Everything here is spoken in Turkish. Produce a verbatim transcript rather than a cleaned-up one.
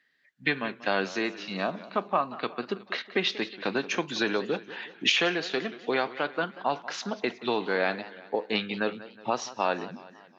Bir miktar zeytinyağı, kapağını kapatıp kırk beş dakikada çok güzel oluyor. Şöyle söyleyeyim, o yaprakların alt kısmı etli oluyor yani o enginarın has hali.